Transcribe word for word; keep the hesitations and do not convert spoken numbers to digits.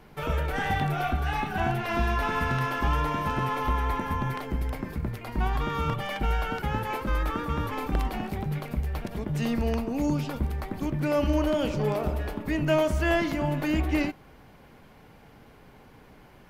Tout petit monde rouge, tout grand monde en joie, vient danser yon biki.